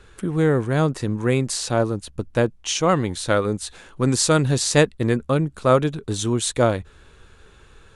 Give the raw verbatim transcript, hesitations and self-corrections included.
Everywhere around him reigned silence, but that charming silence when the sun has set in an unclouded azure sky.